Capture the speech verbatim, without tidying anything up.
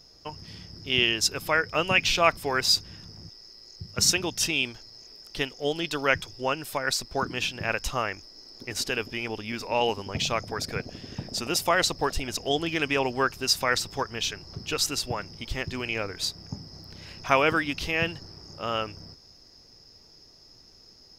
is, a fire, unlike Shock Force, a single team can only direct one fire support mission at a time, instead of being able to use all of them like Shock Force could. So this fire support team is only going to be able to work this fire support mission, just this one. He can't do any others. However, you can um,